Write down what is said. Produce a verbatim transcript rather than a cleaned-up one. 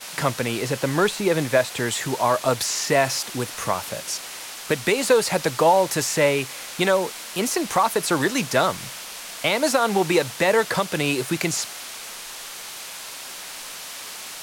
company is at the mercy of investors who are obsessed with profits. But Bezos had the gall to say, you know, instant profits are really dumb. Amazon will be a better company if we can... Sp-